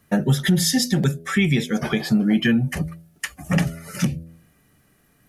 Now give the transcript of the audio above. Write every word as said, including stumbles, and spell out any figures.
was consistent with previous earthquakes in the region.